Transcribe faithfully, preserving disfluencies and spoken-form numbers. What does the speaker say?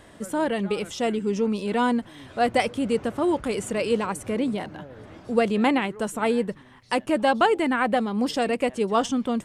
انتصارا بإفشال هجوم إيران وتأكيد تفوق إسرائيل عسكريا. ولمنع التصعيد أكد بايدن عدم مشاركة واشنطن